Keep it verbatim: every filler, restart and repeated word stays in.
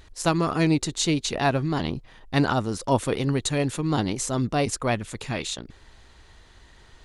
Some are only to cheat you out of money, and others offer in return for money some base gratification.